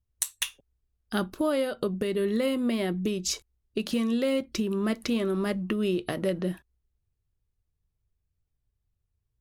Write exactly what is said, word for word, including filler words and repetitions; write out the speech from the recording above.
Apuoyo obedo lee me abic i kin lee tim matino ma dwi adada.